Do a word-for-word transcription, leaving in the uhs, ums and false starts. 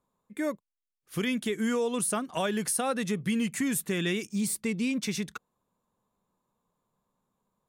Yok. Frink'e üye olursan aylık sadece bin iki yüz T L'ye istediğin çeşit